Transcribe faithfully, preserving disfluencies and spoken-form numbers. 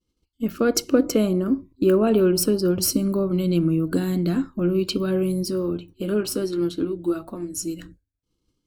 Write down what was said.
E Fort Portal eno ye wali olusozi olusinga obunene mu Uganda oluyitibwa Rwenzori era olusozi luno teluggwaako muzira.